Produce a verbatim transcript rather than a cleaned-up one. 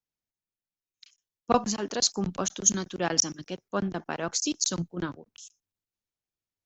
Pocs altres compostos naturals amb aquest pont de peròxid són coneguts.